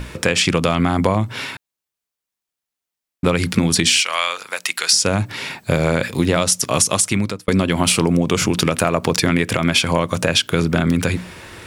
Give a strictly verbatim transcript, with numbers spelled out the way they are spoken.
teljes irodalmába, de a hipnózissal vetik össze. Ugye azt, azt, azt kimutatva, hogy nagyon hasonló módosult tudatállapot jön létre a mesehallgatás közben, mint a